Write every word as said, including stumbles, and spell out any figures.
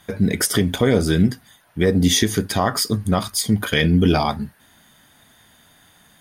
extrem teuer sind, werden die Schiffe tags und nachts von Kränen beladen.